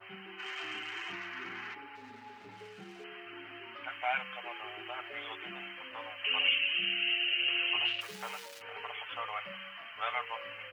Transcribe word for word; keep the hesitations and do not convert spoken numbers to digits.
انت عارف طبعا دهب دي وجهتي المفضله، معرفش بنص السنه انا بروح اتصور وانا بقالي اربع سنين.